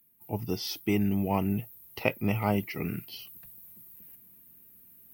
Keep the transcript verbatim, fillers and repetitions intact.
of the spin one technihydrons.